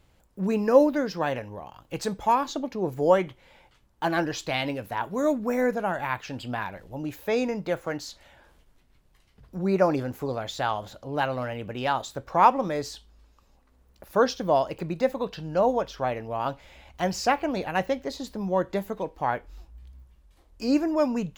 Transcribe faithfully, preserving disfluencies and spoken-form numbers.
We know there's right and wrong. It's impossible to avoid an understanding of that. We're aware that our actions matter. When we feign indifference, we don't even fool ourselves, let alone anybody else. The problem is, first of all, it can be difficult to know what's right and wrong. And secondly, and I think this is the more difficult part, even when we